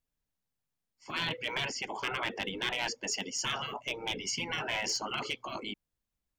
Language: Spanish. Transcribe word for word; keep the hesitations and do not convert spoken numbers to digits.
Fue el primer cirujano veterinario especializado en medicina de zoológico y